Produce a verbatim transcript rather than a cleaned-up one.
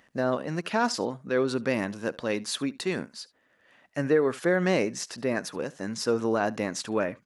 Now in the castle there was a band that played sweet tunes, and there were fair maids to dance with, and so the lad danced away.